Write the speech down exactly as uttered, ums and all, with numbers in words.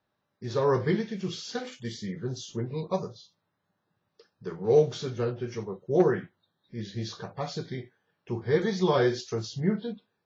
is our ability to self-deceive and swindle others. The rogue's advantage over quarry is his capacity to have his lies transmuted